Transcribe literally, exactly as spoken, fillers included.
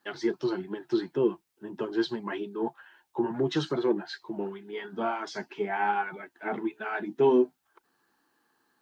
ciertos alimentos y todo. Entonces me imagino como muchas personas, como viniendo a saquear, a, a arruinar y todo,